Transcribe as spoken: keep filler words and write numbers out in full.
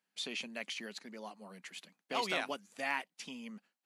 conversation next year, it's going to be a lot more interesting based oh, yeah. on what that team